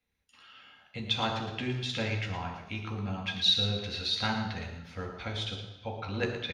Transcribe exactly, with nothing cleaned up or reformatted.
Entitled "Doomsday Drive", Eagle Mountain served as a stand-in for a post-apocalyptic